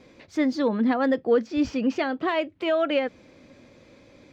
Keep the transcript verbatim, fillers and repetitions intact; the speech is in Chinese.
甚至我们台湾的国际形象太丢脸。